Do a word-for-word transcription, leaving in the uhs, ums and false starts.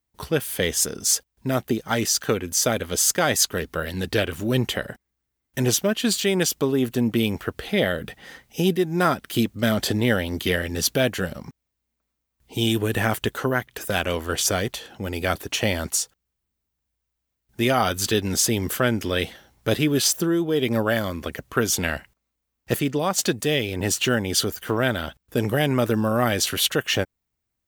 cliff faces, not the ice-coated side of a skyscraper in the dead of winter. And as much as Janus believed in being prepared, he did not keep mountaineering gear in his bedroom. He would have to correct that oversight when he got the chance. The odds didn't seem friendly, but he was through waiting around like a prisoner. If he'd lost a day in his journeys with Karenna, then Grandmother Mirai's restriction